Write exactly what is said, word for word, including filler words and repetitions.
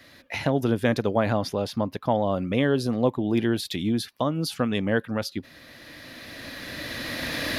held an event at the White House last month to call on mayors and local leaders to use funds from the American Rescue